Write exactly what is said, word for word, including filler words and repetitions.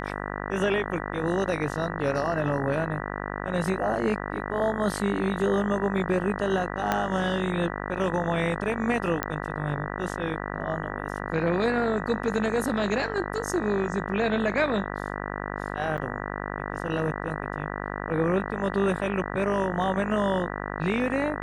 Eso le porque puta que son llorones los weones. Van a decir, ay, es que como si yo duermo con mi perrita en la cama y el perro como de tres metros, conchetumare. Entonces, no, no puede ser. Pero bueno, cómprate una casa más grande entonces, pues si el problema no es la cama. Claro, es que esa es la cuestión, ¿cachai? Porque por último tú dejas los perros más o menos libres